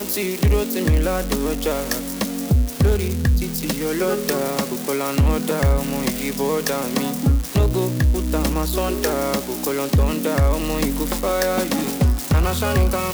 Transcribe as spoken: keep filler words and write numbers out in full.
Tí dúró tì mí ládé ọjà lórí títí ọlọ́dà Bukola nọ́dà ọmọ ìyíbọ̀dà mi. No go put am asunder, Bukola thunder ọmọ ìgò fire you. And I shining